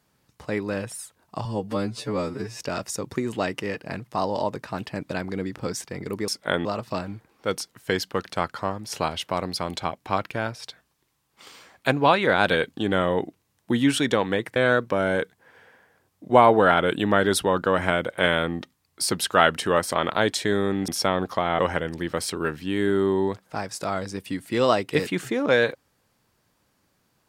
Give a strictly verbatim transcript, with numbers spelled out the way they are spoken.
playlists, a whole bunch of other stuff. So please like it and follow all the content that I'm going to be posting. It'll be and a lot of fun. That's facebook.com slash bottoms on top podcast. And while you're at it, you know, we usually don't make there, but while we're at it, you might as well go ahead and subscribe to us on iTunes, SoundCloud. Go ahead and leave us a review. Five stars if you feel like it. If you feel it.